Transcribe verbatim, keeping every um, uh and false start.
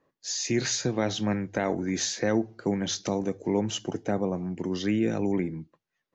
Circe va esmentar a Odisseu que un estol de coloms portava l'ambrosia a l'Olimp.